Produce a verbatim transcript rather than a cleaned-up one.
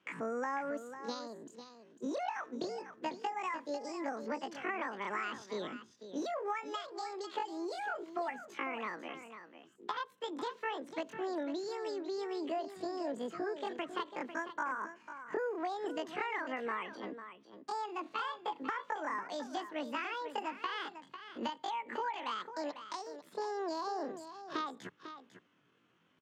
close, close games. games. You don't beat the Philadelphia Eagles with a turnover last year. You won that game because you forced turnovers. That's the difference between really, really good teams is who can protect the football, who wins the turnover margin. And the fact that Buffalo is just resigned to the fact that their quarterback in eighteen games had